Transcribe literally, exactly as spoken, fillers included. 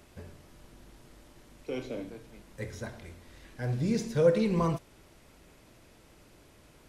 thirteen. Exactly. And these thirteen months